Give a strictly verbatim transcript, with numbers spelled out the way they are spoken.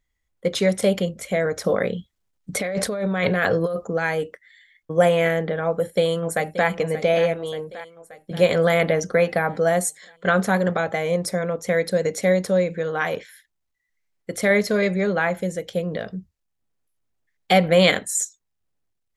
that you're taking territory. Territory might not look like land and all the things like back in the day. I mean, getting land as great, God bless. But I'm talking about that internal territory, the territory of your life. The territory of your life is a kingdom. Advance.